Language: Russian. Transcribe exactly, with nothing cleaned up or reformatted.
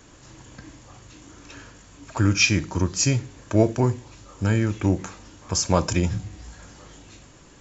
включи крути попой на ютуб посмотри